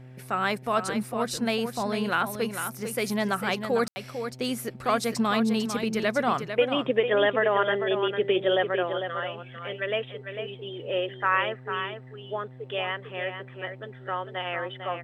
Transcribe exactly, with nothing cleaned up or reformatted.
five, but Five, unfortunately, unfortunately, following last week's last decision in the High Court, the High Court these projects now project need to be delivered on. They need to be delivered on, and they need to be delivered on. In relation to the A five, we once again heard the commitment from the Irish government